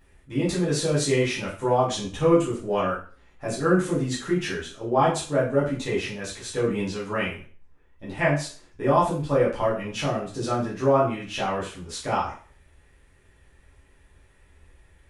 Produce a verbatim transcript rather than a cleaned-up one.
The intimate association of frogs and toads with water has earned for these creatures a widespread reputation as custodians of rain, and hence they often play a part in charms designed to draw needed showers from the sky.